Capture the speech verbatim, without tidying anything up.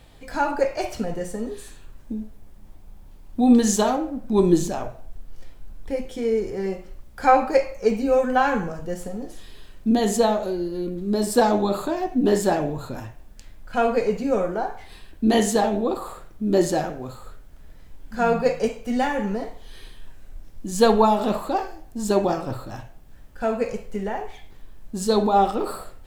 Kavga etme deseniz? Vumzav, vumzav. Peki e, kavga ediyorlar mı deseniz? Mezavaha, mezavaha. Kavga ediyorlar? Mezavah, mezavah. Kavga ettiler mi? Zavaraha, zavaraha. Kavga ettiler? Zavarah,